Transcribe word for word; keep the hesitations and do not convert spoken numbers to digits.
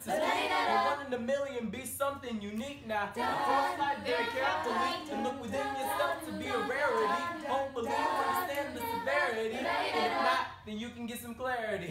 One in a million, be something unique now. Across life, very carefully, and look within yourself to be a rarity. Don't believe, understand the severity, and if not, then you can get some clarity.